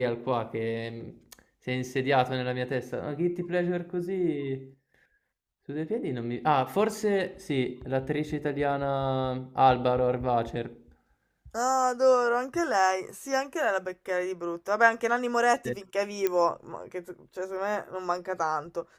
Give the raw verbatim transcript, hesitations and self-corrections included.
qua che si è insediato nella mia testa. No, guilty pleasure così su due piedi non mi... Ah, forse sì, l'attrice italiana Alba Rohrwacher. Ah, adoro, anche lei. Sì, anche lei la beccherei di brutto. Vabbè, anche Nanni Moretti Sì. finché è vivo, ma che, cioè, secondo me non manca tanto.